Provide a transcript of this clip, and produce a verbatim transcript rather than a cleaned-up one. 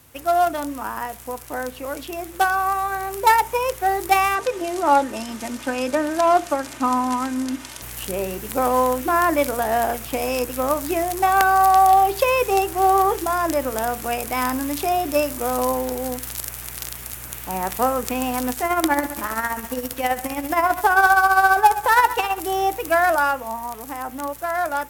The golden wife, for for sure she's born. That take her down to New Orleans and trade her love for corn. Shady Grove, my little love, Shady Grove, you know. Shady Grove, my little love, way down in the Shady Grove. Apples in the summertime, peaches in the fall. If I can't get the girl I want, I'll have no girl at